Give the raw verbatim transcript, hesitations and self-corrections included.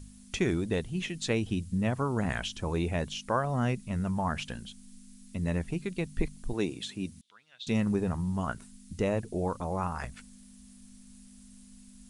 Two, that he should say he'd never rest till he had Starlight and the Marstons, and that if he could get picked police, he'd bring us in within a month, dead or alive.